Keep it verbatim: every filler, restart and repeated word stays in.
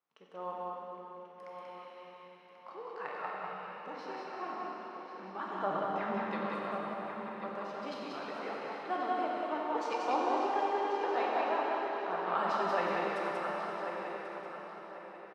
けど、今回は私はまだだなって思ってます。私自身がですよ。なので、まあ、もし同じ方の人がいたら、あの安心材料を使って